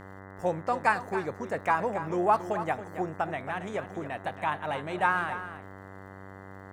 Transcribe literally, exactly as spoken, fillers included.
ผมต้องการคุยกับผู้จัดการเพราะผมรู้ว่าคนอย่างคุณตำแหน่งหน้าที่อย่างคุณเนี่ยจัดการอะไรไม่ได้